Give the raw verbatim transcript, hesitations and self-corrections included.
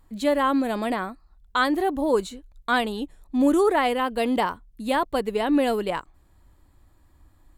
ज. राम रमणा, आंध्र भोज आणि मुरु रायरा गंडा या पदव्या मिळवल्या.